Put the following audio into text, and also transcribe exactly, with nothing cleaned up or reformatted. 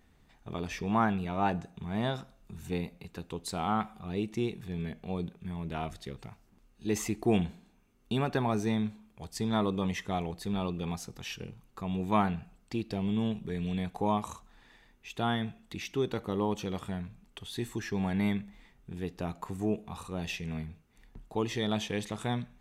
אבל השומן ירד מהר, ואת התוצאה ראיתי ומאוד מאוד אהבתי אותה. לסיכום, אם אתם רזים, רוצים לעלות במשקל, רוצים לעלות במסת השריר, כמובן תתאמנו באימוני כוח. שתיים, תשתו את הקלוריות שלכם, תוסיפו שומנים ותעקבו אחרי השינויים. כל שאלה שיש לכם,